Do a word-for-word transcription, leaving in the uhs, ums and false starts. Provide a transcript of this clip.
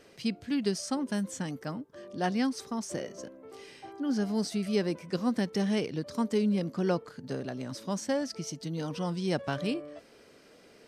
Depuis plus de cent vingt-cinq ans, l'Alliance française. Nous avons suivi avec grand intérêt le trente et unième colloque de l'Alliance française qui s'est tenu en janvier à Paris.